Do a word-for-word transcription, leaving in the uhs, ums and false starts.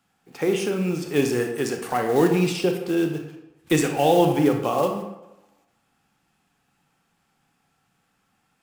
Expectations? Is it, is it priorities shifted? Is it all of the above?